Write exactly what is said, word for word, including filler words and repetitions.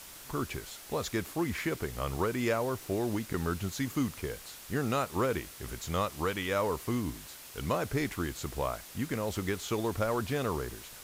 Purchase, plus get free shipping on Ready Hour four-week emergency food kits. You're not ready if it's not Ready Hour Foods. At My Patriot Supply, you can also get solar power generators,